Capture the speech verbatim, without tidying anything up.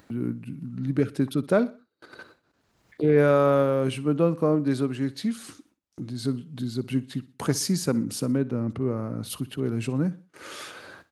de, de liberté totale. Et euh, je me donne quand même des objectifs, des, ob- des objectifs précis, ça, m- ça m'aide un peu à structurer la journée.